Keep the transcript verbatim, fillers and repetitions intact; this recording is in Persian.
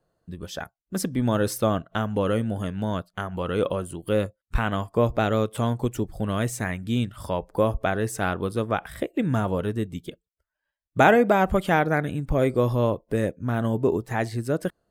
باشن، مثل بیمارستان، انبارهای مهمات، انبارهای آذوقه، پناهگاه برای تانک و توپخونه‌های سنگین، خوابگاه برای سربازا و خیلی موارد دیگه. برای برپا کردن این پایگاه‌ها به منابع و تجهیزات